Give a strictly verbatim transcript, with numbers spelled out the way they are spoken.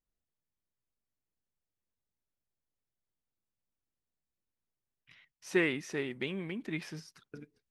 Sei, sei. Bem, bem triste. Essas- coisas.